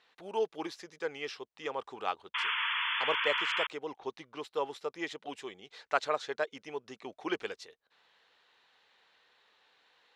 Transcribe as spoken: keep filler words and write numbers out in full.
পুরো পরিস্থিতিটা নিয়ে সত্যিই আমার খুব রাগ হচ্ছে। আমার প্যাকেজটা কেবল ক্ষতিগ্রস্ত অবস্থাতেই এসে পৌঁছয়নি, তাছাড়া সেটা ইতিমধ্যেই কেউ খুলে ফেলেছে।